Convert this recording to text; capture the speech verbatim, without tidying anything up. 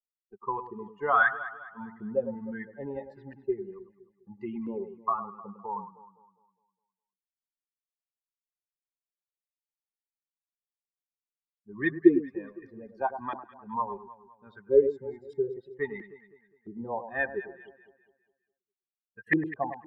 The coating is dry and we can then remove any excess material and demold the final component. The rib detail is an exact match to the mould. That's a very smooth surface finish with no air bubbles. The finished